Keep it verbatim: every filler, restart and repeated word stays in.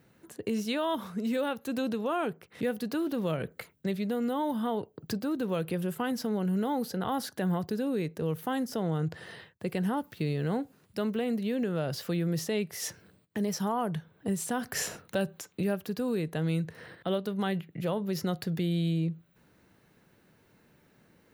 It's you. You have to do the work. You have to do the work. And if you don't know how to do the work, you have to find someone who knows and ask them how to do it, or find someone that can help you, you know? Don't blame the universe for your mistakes. And it's hard. It sucks, but you have to do it. I mean, a lot of my job is not to be